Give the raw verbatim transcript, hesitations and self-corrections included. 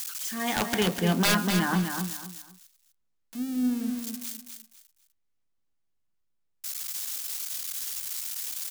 ใช่เอาเปรียบเยอะมากเลยนะอืม